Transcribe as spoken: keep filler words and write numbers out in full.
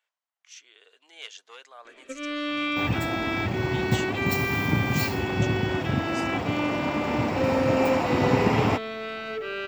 Či, nie, že do jedla, ale necítil nič.